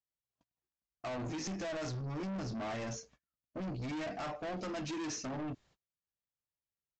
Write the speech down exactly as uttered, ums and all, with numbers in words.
Ao visitar as ruínas maias, um guia aponta na direção